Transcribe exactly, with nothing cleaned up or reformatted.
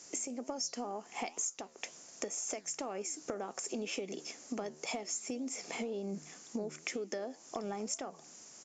Singapore store had stocked the sex toys products initially, but have since been moved to the online store.